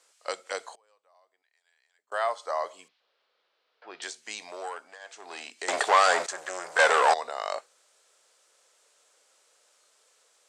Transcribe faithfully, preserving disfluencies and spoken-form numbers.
a, a quail dog and, and, a, and a grouse dog, he would just be more naturally inclined to doing better on uh